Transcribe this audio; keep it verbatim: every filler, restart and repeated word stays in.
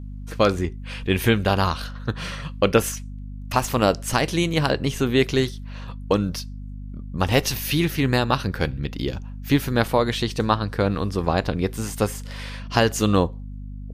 quasi den Film danach. Und das passt von der Zeitlinie halt nicht so wirklich und man hätte viel, viel mehr machen können mit ihr. Viel, viel mehr Vorgeschichte machen können und so weiter. Und jetzt ist das halt so eine